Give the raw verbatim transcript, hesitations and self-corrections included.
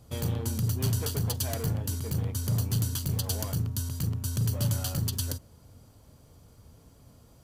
And the typical pattern that you can make on D R one. But, uh,